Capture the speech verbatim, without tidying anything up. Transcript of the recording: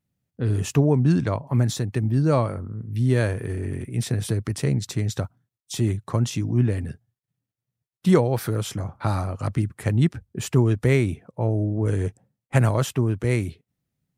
øh, store midler, og man sendte dem videre via øh, internationale betalingstjenester til konti i udlandet. De overførsler har Rabib Kanib stået bag, og øh, han har også stået bag